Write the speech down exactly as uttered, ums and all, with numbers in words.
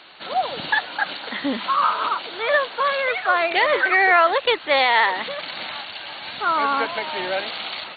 Little firefighter. Good girl, look at that. That's a good picture, you ready?